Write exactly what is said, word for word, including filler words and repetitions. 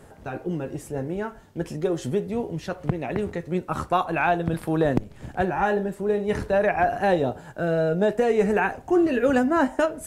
تاع الامه الاسلاميه ما تلقاوش فيديو ومشطبين عليه وكاتبين اخطاء العالم الفلاني، العالم الفلاني يخترع ايه، آه متايه الع... كل العلماء